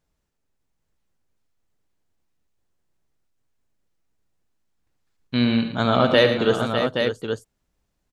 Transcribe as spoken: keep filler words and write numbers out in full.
امم انا اه تعبت بس.